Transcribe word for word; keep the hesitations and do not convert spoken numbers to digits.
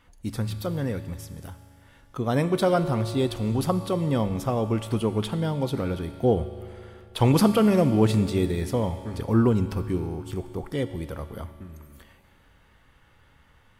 이천십삼 년에 역임했습니다. 그 안행부 차관 당시에 정부 삼 점 영 사업을 주도적으로 참여한 것으로 알려져 있고, 정부 삼 점 영이란 무엇인지에 대해서 음. 이제 언론 인터뷰 기록도 꽤 보이더라고요. 음.